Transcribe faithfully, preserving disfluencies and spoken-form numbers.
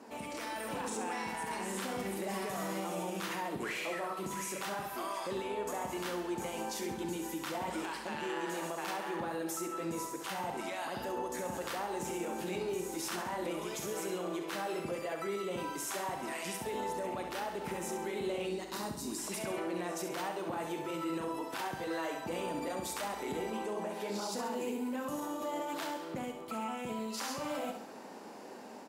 A walking piece of profit. Clear, I know it ain't tricking if you got it. I'm digging in my pocket while I'm sipping this Bacardi. Might throw a couple dollars here, plenty if you're smiling. You drizzle on your pilot, but I really ain't decided. Just feel as though I got it, cause it really ain't the object. Scoping out your body while you're bending over, popping like damn, don't stop it. Let me go back in my wallet. Know that I got that cash.